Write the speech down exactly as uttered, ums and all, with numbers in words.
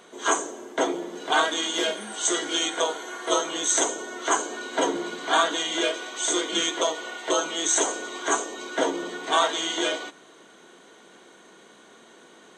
阿里耶，水里哆哆咪嗦。阿里耶，水里哆哆咪嗦。阿里耶。